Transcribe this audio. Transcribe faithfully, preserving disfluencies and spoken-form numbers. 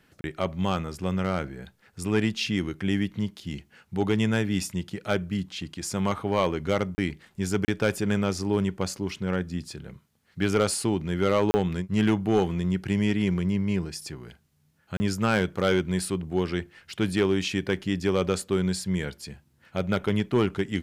при обмана, злонравия, злоречивы, клеветники, богоненавистники, обидчики, самохвалы, горды, изобретательны на зло, непослушны родителям, безрассудны, вероломны, нелюбовны, непримиримы, немилостивы. Они знают праведный суд Божий, что делающие такие дела достойны смерти. Однако не только их